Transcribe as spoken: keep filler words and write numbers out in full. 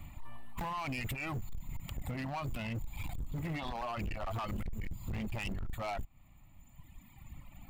Come on, YouTube. Tell you one thing, I'll give you a little idea of how to maintain your track.